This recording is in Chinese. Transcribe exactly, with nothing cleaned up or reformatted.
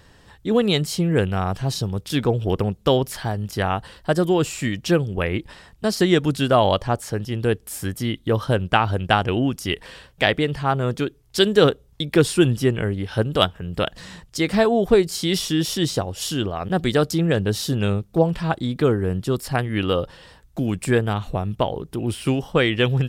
一位年轻人啊，他什么志工活动都参加，他叫做许正维。那谁也不知道啊，他曾经对慈济有很大很大的误解，改变他呢，就真的一个瞬间而已，很短很短。解开误会其实是小事啦，那比较惊人的是呢，光他一个人就参与了古捐啊、环保、读书会、人文